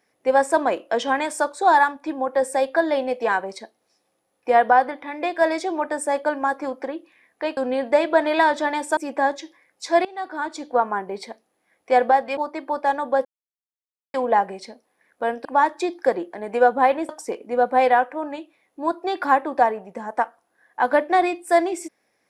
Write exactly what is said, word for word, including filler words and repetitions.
તેવા સમય અજાણ્યા શખ્સો આરામથી મોટરસાયકલ લઈને ત્યાં આવે છે। ત્યારબાદ ઠંડે કલેજે મોટરસાયકલમાંથી ઉતરી કંઈક નિર્દય બનેલા અજાણ્યા શખ્સ સીધા જ છરીના ઘા ઝીકવા માંડે છે। ત્યારબાદ પોતે પોતાનો બચાવ એવું લાગે છે, પરંતુ વાતચીત કરી અને દેવાભાઈની શખ્સે દેવાભાઈ રાઠોડને મોતને ઘાટ ઉતારી દીધા હતા। આ ઘટના રીતસરની